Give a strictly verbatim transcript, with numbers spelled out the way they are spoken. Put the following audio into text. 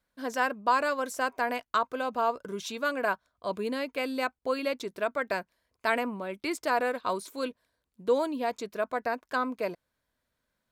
दोन हजार बारा वर्सा ताणें आपलो भाव ऋषी वांगडा अभिनय केल्ल्या पयल्या चित्रपटांत ताणें मल्टी स्टारर हाऊसफुल दोन ह्या चित्रपटांत काम केलें.